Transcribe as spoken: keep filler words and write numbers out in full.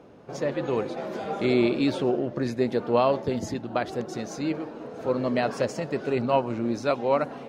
Servidores. E isso o presidente atual tem sido bastante sensível. Foram nomeados sessenta e três novos juízes agora